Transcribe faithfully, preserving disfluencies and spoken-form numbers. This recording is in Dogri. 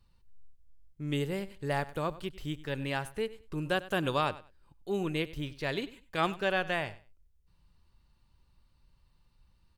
मेरे लैपटाप गी ठीक करने आस्तै तुं'दा धन्नवाद। हून एह् ठीक चाल्ली कम्म करा दा ऐ।